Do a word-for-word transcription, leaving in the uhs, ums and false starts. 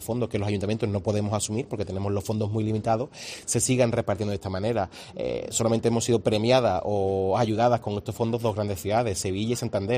fondos que los ayuntamientos no podemos asumir porque tenemos los fondos muy limitados, se sigan repartiendo de esta manera. Eh, solamente hemos sido premiadas o ayudadas con estos fondos dos grandes ciudades, Sevilla y Santander.